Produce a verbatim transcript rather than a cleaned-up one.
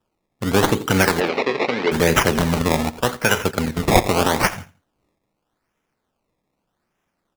Доступ к энергоресурсам является одним из главных факторов экономического роста.